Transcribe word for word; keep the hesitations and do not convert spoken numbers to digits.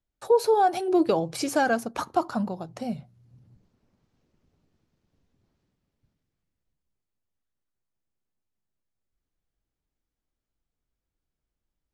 소소한 행복이 없이 살아서 팍팍한 것 같아.